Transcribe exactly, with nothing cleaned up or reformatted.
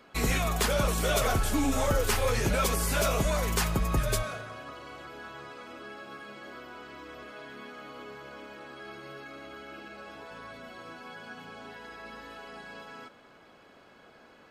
Got two words for you, never settle.